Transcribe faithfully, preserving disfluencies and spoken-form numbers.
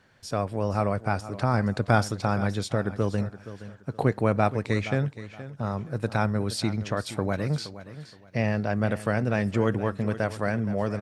myself, well, how do I pass the time? And to pass the time, I just started building a quick web application. Um, at the time, it was seating charts for weddings. And I met a friend, and I enjoyed working with that friend more than